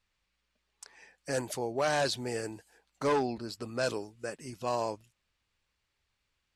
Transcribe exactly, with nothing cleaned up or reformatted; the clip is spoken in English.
And for wise men, gold is the metal that evolved.